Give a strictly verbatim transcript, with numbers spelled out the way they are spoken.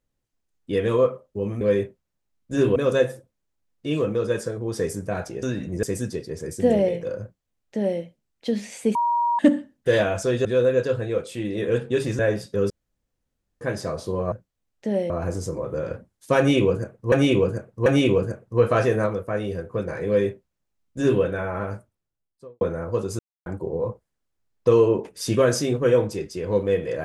也没有我们因为日文没有在英文没有在称呼谁是大姐，是你谁是姐姐谁是妹妹对的。对，就是 对啊，所以就觉得那个就很有趣，尤尤其是在有看小说啊对还是什么的翻译我，翻译我翻译我会发现他们翻译很困难，因为日文啊、中文啊，或者是韩国都习惯性会用姐姐或妹妹来。